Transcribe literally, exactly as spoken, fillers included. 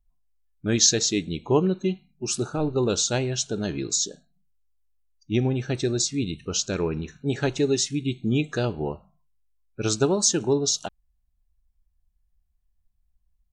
но из соседней комнаты услыхал голоса и остановился. Ему не хотелось видеть посторонних, не хотелось видеть никого. Раздавался голос